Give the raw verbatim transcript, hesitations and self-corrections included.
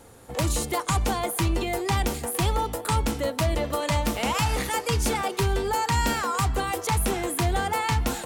Uchta opa singillar sevib qopti bir bola. Ey Xadicha gullala, opachasi zilola,